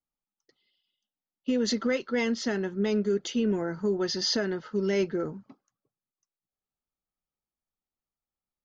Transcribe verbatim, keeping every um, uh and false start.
He was a great-grandson of Mengu Timur who was a son of Hulegu.